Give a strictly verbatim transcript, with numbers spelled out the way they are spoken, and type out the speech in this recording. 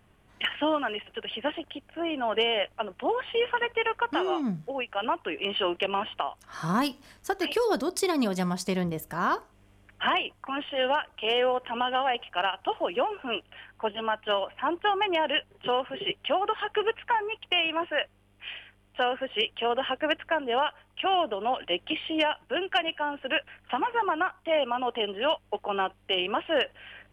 いやそうなんです。ちょっと日差しきついので、あの防止されている方が多いかなという印象を受けました。うん、はい。さて、はい、今日はどちらにお邪魔してるんですか？はい、今週は京王多摩川駅から徒歩よんぷん、小島町さん丁目にある調布市郷土博物館に来ています。調布市郷土博物館では郷土の歴史や文化に関するさまざまなテーマの展示を行っています。